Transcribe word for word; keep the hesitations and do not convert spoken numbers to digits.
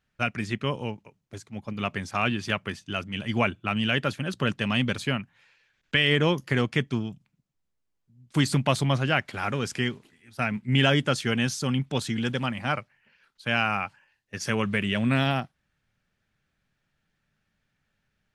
Al principio, o, pues como cuando la pensaba, yo decía, pues las mil, igual, las mil habitaciones por el tema de inversión, pero creo que tú fuiste un paso más allá. Claro, es que, o sea, mil habitaciones son imposibles de manejar. O sea, se volvería una,